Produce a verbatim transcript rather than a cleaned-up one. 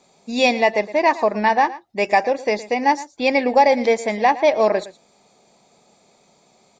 Y en la tercera jornada, de catorce escenas, tiene lugar el desenlace o resolución.